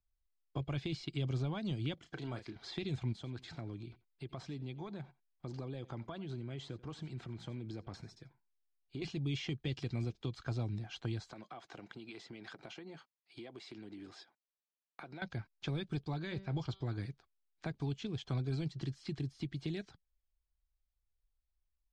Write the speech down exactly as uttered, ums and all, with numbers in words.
По профессии и образованию я предприниматель в сфере информационных технологий. И последние годы возглавляю компанию, занимающуюся вопросами информационной безопасности. Если бы еще пять лет назад кто-то сказал мне, что я стану автором книги о семейных отношениях, я бы сильно удивился. Однако человек предполагает, а Бог располагает. Так получилось, что на горизонте тридцати-тридцати пяти лет